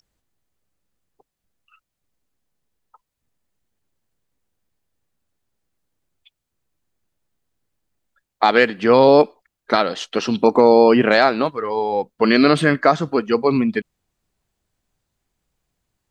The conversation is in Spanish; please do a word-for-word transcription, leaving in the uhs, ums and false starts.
A ver, yo, claro, esto es un poco irreal, ¿no? Pero poniéndonos en el caso, pues yo pues me intento